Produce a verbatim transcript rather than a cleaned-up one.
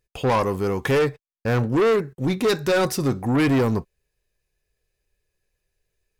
plot of it, okay? And we're we get down to the gritty on the